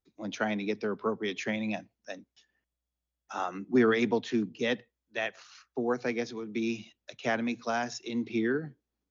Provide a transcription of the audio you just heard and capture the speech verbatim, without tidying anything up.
when trying to get their appropriate training. And, and um, we were able to get that fourth, I guess it would be, academy class in Pierre